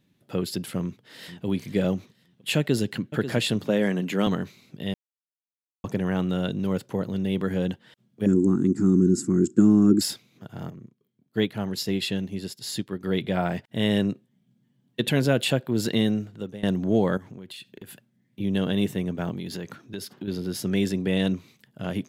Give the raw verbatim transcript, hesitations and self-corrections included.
posted from a week ago. Chuck is a com- percussion player and a drummer, and walking around the North Portland neighborhood. We have a lot in common as far as dogs. Um, great conversation. He's just a super great guy. And it turns out Chuck was in the band War, which if you know anything about music, this was this amazing band. Uh, he